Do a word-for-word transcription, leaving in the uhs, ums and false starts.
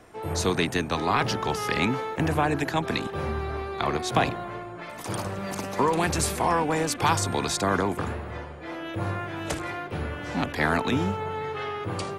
So they did the logical thing and divided the company, out of spite. Earl went as far away as possible to start over. Apparently,